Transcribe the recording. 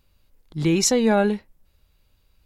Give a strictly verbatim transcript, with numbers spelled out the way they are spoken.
Læserjolle